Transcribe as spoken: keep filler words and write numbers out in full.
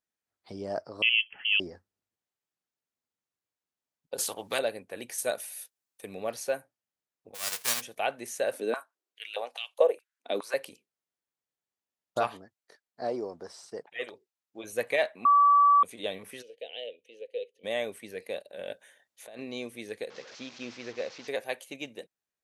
هي غاية. بس خُد بالك أنت ليك سقف في الممارسة، وبعد كده مش هتعدّي السقف ده غير لو أنت عبقري أو ذكي. صح؟ فاهمك، أيوه بس حلو، والذكاء م ما في يعني ما فيش ذكاء عام، في ذكاء اجتماعي وفي ذكاء فني وفي ذكاء تكتيكي وفي ذكاء في ذكاء في حاجات كتير جدًا.